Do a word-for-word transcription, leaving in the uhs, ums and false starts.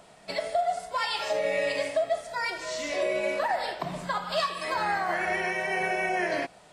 It is so disquieting. It is so discouraging. Hurry, please stop. Answer.